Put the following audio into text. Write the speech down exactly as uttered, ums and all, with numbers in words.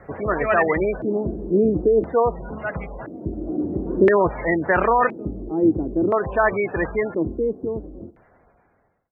Encima que está buenísimo, mil pesos. Tenemos en terror, ahí está, terror Chucky, trescientos pesos.